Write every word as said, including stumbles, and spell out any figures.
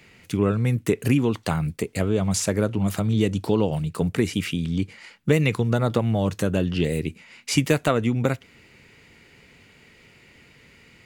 particolarmente rivoltante e aveva massacrato una famiglia di coloni, compresi i figli, venne condannato a morte ad Algeri. Si trattava di un bracciale